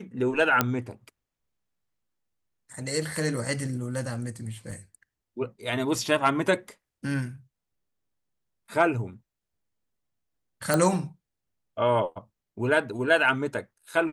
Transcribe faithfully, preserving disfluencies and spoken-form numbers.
لولاد عمتك. يعني ايه الخال الوحيد اللي ولاد عمتي؟ مش فاهم. و- يعني بص، شايف عمتك؟ امم خالهم. خالهم. اه، ولاد ولاد عمتك خالهم.